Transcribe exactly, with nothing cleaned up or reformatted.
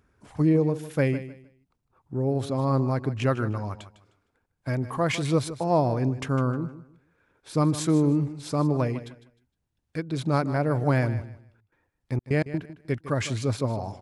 wheel of fate rolls on like a juggernaut and crushes us all in turn, some soon, some late. It does not matter when. In the end, it crushes us all.